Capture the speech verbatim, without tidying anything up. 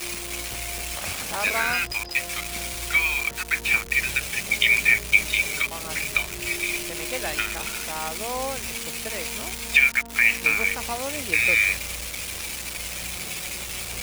ตารางก็ถ้าเป็นฉากที่รู้สึกถึงอิมแพคจริงๆก็เป็นตอนที่se me queda encajado estos tres, ¿no? Los dos cazadores y el tocho.